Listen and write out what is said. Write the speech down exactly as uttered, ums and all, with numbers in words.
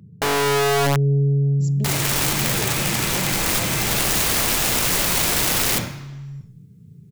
Сбер.